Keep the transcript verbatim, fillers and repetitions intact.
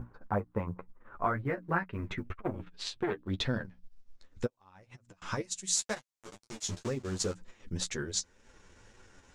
I think, are yet lacking to prove spirit return, though I have the highest respect for the patient labors of Misters